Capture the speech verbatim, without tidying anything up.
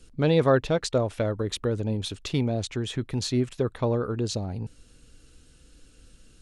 Many of our textile fabrics bear the names of tea masters who conceived their color or design.